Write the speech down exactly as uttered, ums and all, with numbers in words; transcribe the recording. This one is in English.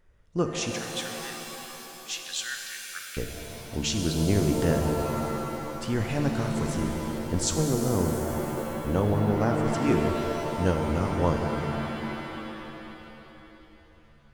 Look, she tried screaming. She deserved it, and she was nearly dead. To your hammock off with you, and swing alone. No one will laugh with you. No, not one.